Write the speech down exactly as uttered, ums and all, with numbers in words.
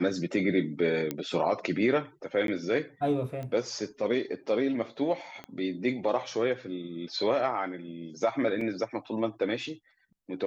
ناس بتجري ب- بسرعات كبيره، انت فاهم ازاي. ايوه فاهم. بس الطريق الطريق المفتوح بيديك براح شويه في السواقه عن الزحمه، لان الزحمه طول ما انت ماشي